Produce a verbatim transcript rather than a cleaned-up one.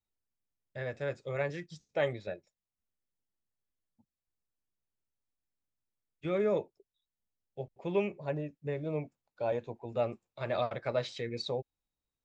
Evet, evet, öğrencilik cidden güzeldi. Yo, yo, okulum hani memnunum gayet okuldan, hani arkadaş çevresi oldu.